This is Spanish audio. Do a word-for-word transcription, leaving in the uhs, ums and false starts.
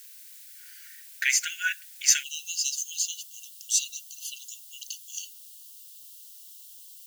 Cristóbal hizo grandes esfuerzos para impulsar el perfil del muerto.